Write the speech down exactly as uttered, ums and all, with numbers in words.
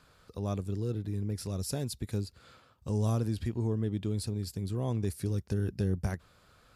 a lot of validity, and it makes a lot of sense because a lot of these people who are maybe doing some of these things wrong, they feel like they're they're back